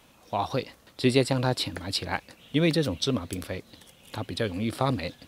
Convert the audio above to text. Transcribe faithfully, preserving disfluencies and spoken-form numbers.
花卉，直接将它浅埋起来，因为这种芝麻并非，它比较容易发霉，